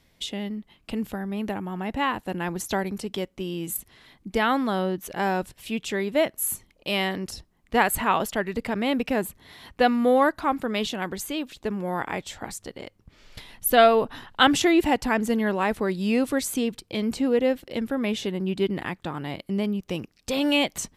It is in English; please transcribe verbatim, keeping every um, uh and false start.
confirming that I'm on my path, and I was starting to get these downloads of future events, and that's how it started to come in, because the more confirmation I received, the more I trusted it. So I'm sure you've had times in your life where you've received intuitive information and you didn't act on it, and then you think, dang it,